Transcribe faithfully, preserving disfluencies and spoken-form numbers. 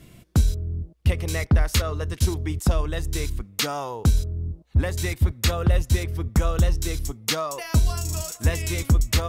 Can't connect our soul, let the truth be told. Let's dig for gold. Let's dig for gold, let's dig for gold, let's dig for gold. Let's dig for gold.